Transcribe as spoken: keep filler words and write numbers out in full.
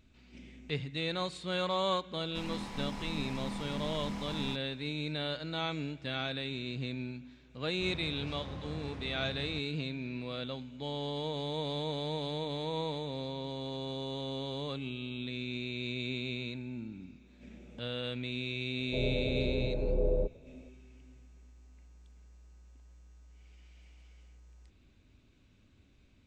اهدنا الصراط المستقيم صراط الذين أنعمت عليهم غير المغضوب عليهم ولا الضالين آمين.